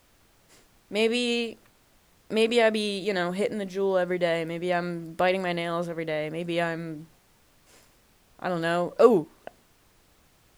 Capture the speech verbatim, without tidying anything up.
Maybe maybe I be, you know, hitting the Juul every day. Maybe I'm biting my nails every day. Maybe I'm I don't know. Oh,